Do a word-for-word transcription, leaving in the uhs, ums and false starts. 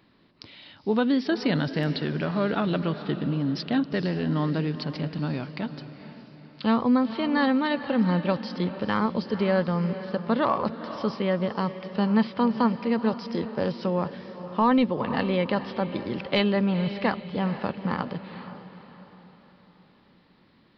Och vad visar senaste en tur då? Har alla brottstyper minskat eller är det någon där utsattheten har ökat? Ja, om man ser närmare på de här brottstyperna och studerar dem separat så ser vi att för nästan samtliga brottstyper så har nivåerna legat stabilt eller minskat jämfört med